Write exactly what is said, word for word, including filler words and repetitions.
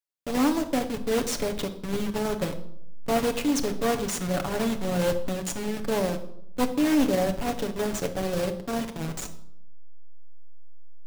Along with every great stretch of green velvet, while the trees were gorgeous in their autumn glory of crimson and gold, there buried there a patch of russet by Lake Lighthouse.